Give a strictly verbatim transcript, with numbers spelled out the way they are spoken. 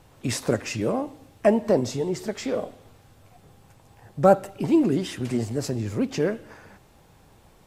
extraction and tension extraction. But in English, which is necessarily richer,